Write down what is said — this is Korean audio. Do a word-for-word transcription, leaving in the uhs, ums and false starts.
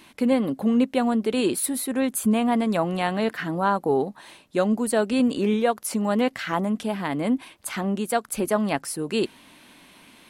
그는 공립병원들이 수술을 진행하는 역량을 강화하고 영구적인 인력 증원을 가능케 하는 장기적 재정 약속이